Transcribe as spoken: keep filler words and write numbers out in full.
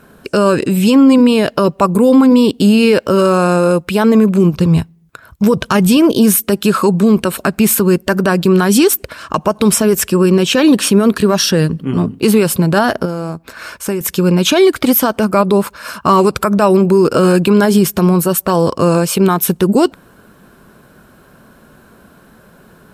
винными погромами и пьяными бунтами. Вот один из таких бунтов описывает тогда гимназист, а потом советский военачальник Семен Кривошеин. Mm-hmm. Ну, известный, да, советский военачальник тридцатых годов. Вот когда он был гимназистом, он застал семнадцатый год.